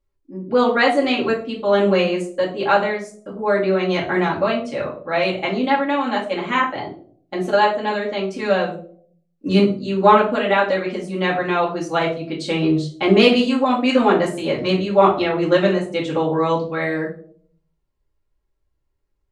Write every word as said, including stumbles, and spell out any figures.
will resonate with people in ways that the others who are doing it are not going to, right? And you never know when that's gonna happen. And so that's another thing too of you you wanna put it out there because you never know whose life you could change. And maybe you won't be the one to see it. Maybe you won't, you know, we live in this digital world where